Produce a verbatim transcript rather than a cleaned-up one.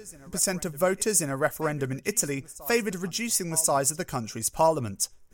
percent of voters in a referendum in Italy favoured reducing the size of the country's parliament.